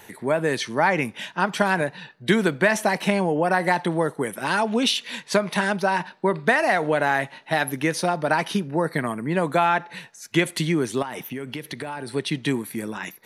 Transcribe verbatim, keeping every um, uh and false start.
Whether it's writing, I'm trying to do the best I can with what I got to work with. I wish sometimes I were better at what I have the gifts of, but I keep working on them. You know, God's gift to you is life. Your gift to God is what you do with your life.